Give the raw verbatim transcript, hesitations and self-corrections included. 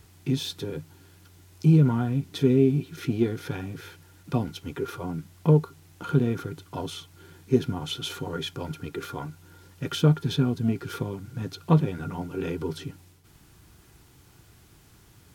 is de E M I twee vier vijf bandmicrofoon. Ook geleverd als His Master's Voice bandmicrofoon. Exact dezelfde microfoon met alleen een ander labeltje.